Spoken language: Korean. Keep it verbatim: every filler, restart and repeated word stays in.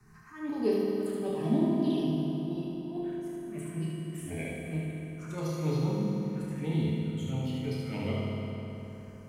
한국에서도 정말 많은 분들이 있고 네. 네. 카자흐스탄에서는 당연히 단순한 티비가 스타가 아니라